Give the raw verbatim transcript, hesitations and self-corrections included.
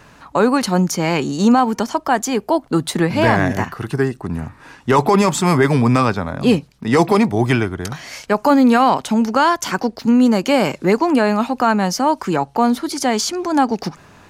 얼굴 전체 이마부터 턱까지 꼭 노출을 해야 네, 합니다. 그렇게 돼 있군요. 여권이 없으면 외국 못 나가잖아요. 예. 여권이 뭐길래 그래요? 여권은요, 정부가 자국 국민에게 외국 여행을 허가하면서 그 여권 소지자의 신분하고 국